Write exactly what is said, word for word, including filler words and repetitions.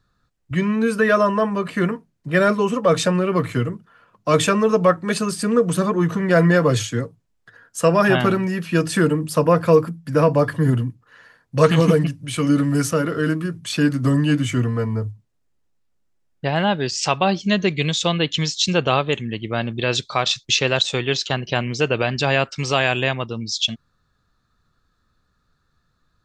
Gündüz de yalandan bakıyorum. Genelde oturup akşamları bakıyorum. Akşamları da bakmaya çalıştığımda bu sefer uykum gelmeye başlıyor. Sabah Ha. yaparım deyip yatıyorum. Sabah kalkıp bir daha bakmıyorum. Bakmadan gitmiş oluyorum vesaire. Öyle bir şeydi, döngüye düşüyorum ben de. Yani abi sabah yine de günün sonunda ikimiz için de daha verimli gibi. Hani birazcık karşıt bir şeyler söylüyoruz kendi kendimize de bence hayatımızı ayarlayamadığımız için.